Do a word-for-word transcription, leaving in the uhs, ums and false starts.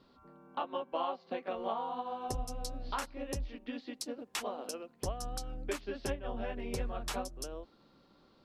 I'm a boss, take a loss. I could introduce you to the plug. To the plug. Bitch, this ain't no Henny in my cup, lil.